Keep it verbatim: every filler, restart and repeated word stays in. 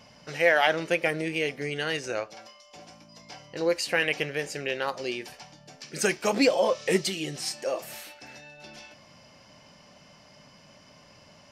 And hair. I don't think I knew he had green eyes, though. And Wick's trying to convince him to not leave. He's like, go be all edgy and stuff.